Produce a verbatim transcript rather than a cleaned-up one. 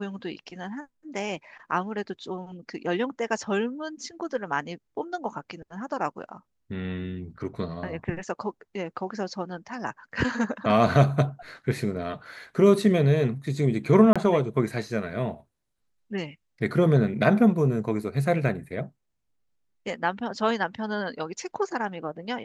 고용도 있기는 한데 아무래도 좀 그 연령대가 젊은 친구들을 많이 뽑는 것 같기는 하더라고요. 음, 예, 그렇구나. 그래서 거, 예, 거기서 저는 탈락. 아, 그러시구나. 그렇시면은 혹시 지금 이제 네, 결혼하셔가지고 거기 사시잖아요. 네. 네, 그러면은 남편분은 거기서 회사를 다니세요? 예, 남편, 저희 남편은 여기 체코 사람이거든요.